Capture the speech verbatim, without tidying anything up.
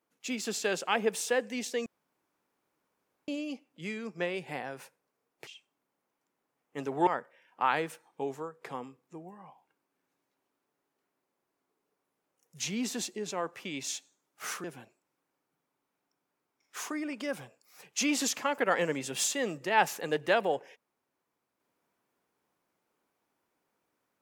Jesus says, I have said these things you may have in the world. I've overcome the world. Jesus is our peace, forgiven. Freely given. Jesus conquered our enemies of sin, death, and the devil.